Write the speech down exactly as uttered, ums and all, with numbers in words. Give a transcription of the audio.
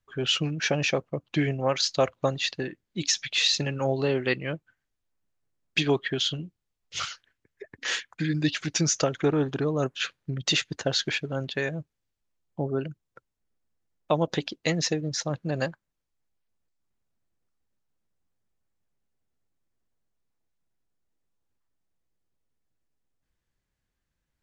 Bakıyorsun şen şakrak düğün var. Stark'tan işte X bir kişisinin oğlu evleniyor. Bir bakıyorsun düğündeki bütün Stark'ları öldürüyorlar. Çok müthiş bir ters köşe bence ya o bölüm. Ama peki en sevdiğin sahne ne?